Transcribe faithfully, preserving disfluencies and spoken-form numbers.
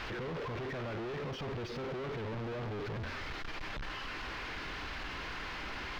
Gero, korrikalariek oso prestatuak egon behar dute.